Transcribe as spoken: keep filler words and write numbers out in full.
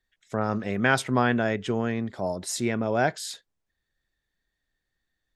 from a mastermind I joined called C M O X.